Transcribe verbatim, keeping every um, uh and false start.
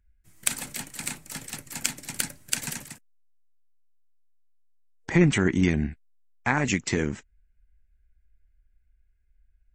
Painter Ian. Adjective.